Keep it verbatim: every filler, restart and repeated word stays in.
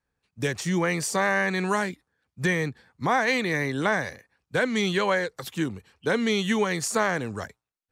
that you ain't signing right, then my auntie ain't lying. That mean your ass, excuse me, that mean you ain't signing right.